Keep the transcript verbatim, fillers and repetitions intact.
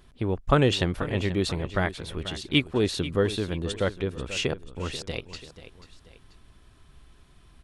He will punish him for introducing a practice which is equally subversive and destructive of ship or state.